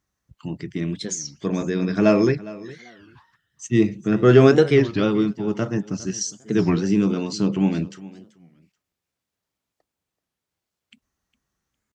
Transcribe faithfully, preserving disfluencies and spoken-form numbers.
como que tiene muchas formas de donde jalarle. Sí, pero, pero yo me tengo que ir, ya voy un poco tarde, entonces, ¿qué te parece si nos vemos en otro momento?